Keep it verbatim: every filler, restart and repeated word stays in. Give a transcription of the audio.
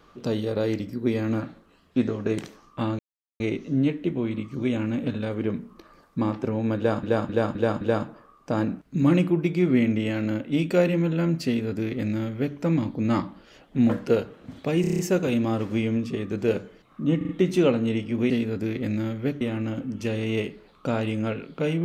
തയ്യാറായിരിക്കുകയാണ്. ഇതോടെ ആകെ ഞെട്ടിപ്പോയിരിക്കുകയാണ് എല്ലാവരും. മാത്രവുമല്ല ല ല ല ല താൻ മണിക്കുട്ടിക്ക് വേണ്ടിയാണ് ഈ കാര്യമെല്ലാം ചെയ്തത് എന്ന് വ്യക്തമാക്കുന്ന മുത്ത് പൈസ കൈമാറുകയും ചെയ്തത് ഞെട്ടിച്ചു കളഞ്ഞിരിക്കുകയും ചെയ്തത് എന്ന് വ്യക്തിയാണ് ജയയെ കാര്യങ്ങൾ കൈ